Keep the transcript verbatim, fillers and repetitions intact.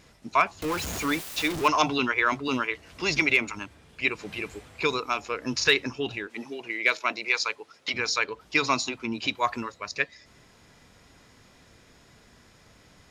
Five, four, three, two, one. On balloon right here. On balloon right here. Please give me damage on him. Beautiful, beautiful. Kill the uh, and stay and hold here and hold here. You guys find D P S cycle. D P S cycle. Heals on Snoop and you keep walking northwest. Okay.